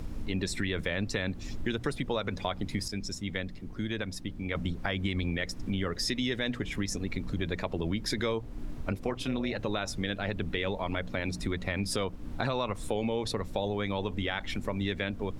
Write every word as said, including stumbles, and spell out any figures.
industry event, and you're the first people I've been talking to since this event concluded. I'm speaking of the iGaming Next New York City event, which recently concluded a couple of weeks ago. Unfortunately, at the last minute, I had to bail on my plans to attend, so I had a lot of FOMO sort of following all of the action from the event, both